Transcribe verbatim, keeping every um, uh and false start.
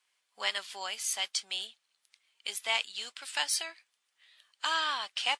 when a voice said to me, "Is that you, Professor?" "Ah, Captain